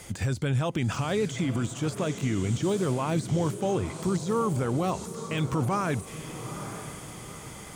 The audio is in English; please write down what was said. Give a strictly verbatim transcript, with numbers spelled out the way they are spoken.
has been helping high achievers just like you enjoy their lives more fully, preserve their wealth, and provide